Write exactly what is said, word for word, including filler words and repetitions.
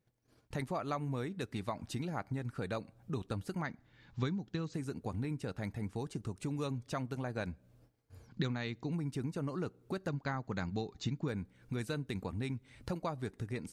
Thành phố Hạ Long mới được kỳ vọng chính là hạt nhân khởi động đủ tầm sức mạnh với mục tiêu xây dựng Quảng Ninh trở thành thành phố trực thuộc Trung ương trong tương lai gần. Điều này cũng minh chứng cho nỗ lực, quyết tâm cao của Đảng bộ, chính quyền, người dân tỉnh Quảng Ninh thông qua việc thực hiện